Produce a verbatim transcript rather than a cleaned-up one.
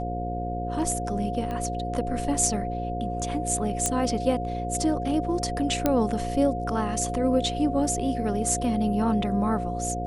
huskily gasped the professor, intensely excited yet still able to control the field glass through which he was eagerly scanning yonder marvels.